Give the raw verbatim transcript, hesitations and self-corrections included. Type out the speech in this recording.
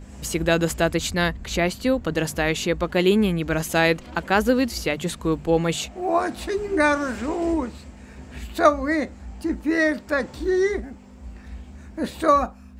Всегда достаточно. К счастью, подрастающее поколение не бросает, оказывает всяческую помощь. Очень горжусь, что вы теперь такие, что